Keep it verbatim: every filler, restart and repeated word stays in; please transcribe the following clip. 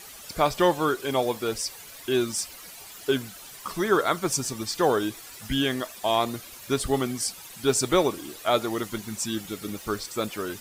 Passed over in all of this is a clear emphasis of the story being on this woman's disability, as it would have been conceived of in the first century,